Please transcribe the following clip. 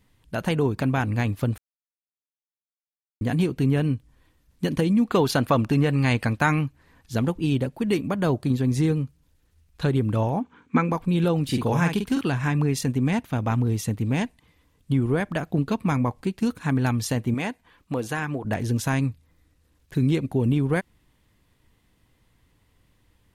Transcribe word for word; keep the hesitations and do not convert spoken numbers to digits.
đã thay đổi căn bản ngành phân phối nhãn hiệu tư nhân. Nhận thấy nhu cầu sản phẩm tư nhân ngày càng tăng, Giám đốc Y đã quyết định bắt đầu kinh doanh riêng. Thời điểm đó, màng bọc ni lông chỉ có hai kích thước là hai mươi xăng-ti-mét và ba mươi xăng-ti-mét. New Rep đã cung cấp màng bọc kích thước hai mươi lăm xăng-ti-mét, mở ra một đại dương xanh. Thử nghiệm của New Rep